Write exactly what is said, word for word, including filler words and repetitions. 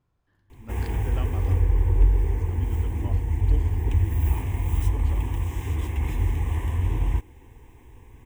נתחיל בלמה רע. תמיד יותר נוח מתוך לשאול שם.